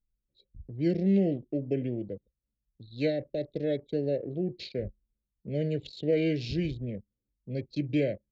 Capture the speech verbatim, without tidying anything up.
Вернул, ублюдок. Я потратила лучше, но не в своей жизни, на тебя.